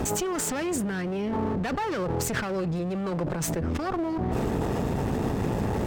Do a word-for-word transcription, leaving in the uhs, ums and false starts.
Стила свои знания, добавила к психологии немного простых формул